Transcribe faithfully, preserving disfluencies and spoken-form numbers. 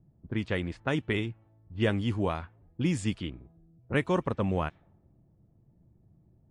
Tri Chinese Taipei, Jiang Yihua, Li Ziqing. Rekor pertemuan.